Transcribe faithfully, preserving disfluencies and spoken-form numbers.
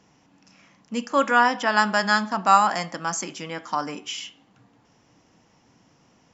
Nicoll Drive Jalan Benaan Kapal and Temasek Junior College